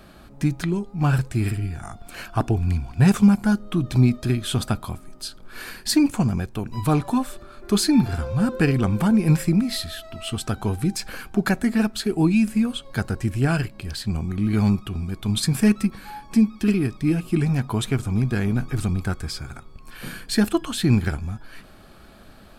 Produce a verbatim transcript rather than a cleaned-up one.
Τίτλο «Μαρτυρία», από μνημονεύματα του Δημήτρη Σωστακόβιτς. Σύμφωνα με τον Βαλκόφ, το σύγγραμμα περιλαμβάνει ενθυμίσεις του Σωστακόβιτς που κατέγραψε ο ίδιος κατά τη διάρκεια συνομιλιών του με τον συνθέτη την τριετία χίλια εννιακόσια εβδομήντα ένα εβδομήντα τέσσερα. Σε αυτό το σύγγραμμα